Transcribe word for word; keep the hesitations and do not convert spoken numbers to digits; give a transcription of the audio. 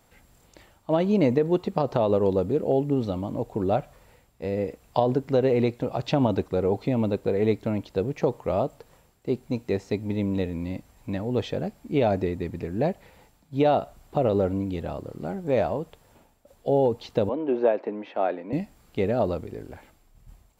Ama yine de bu tip hatalar olabilir. Olduğu zaman okurlar e, aldıkları elektron açamadıkları, okuyamadıkları elektronik kitabı çok rahat teknik destek birimlerine ulaşarak iade edebilirler. Ya paralarını geri alırlar veyahut o kitabın düzeltilmiş halini geri alabilirler.